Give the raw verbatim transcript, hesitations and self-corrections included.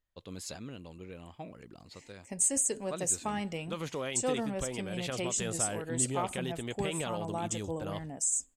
att de är sämre än de du redan har ibland. Så att det Consistent with this finding, då förstår jag inte riktigt poängen med det. Det känns som att det är en så här, ni mjölkar lite mer pengar av de idioterna.